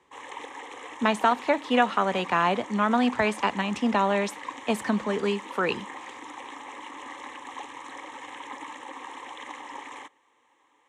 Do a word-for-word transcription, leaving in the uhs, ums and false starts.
My Self-Care Keto Holiday Guide, normally priced at nineteen dollars, is completely free.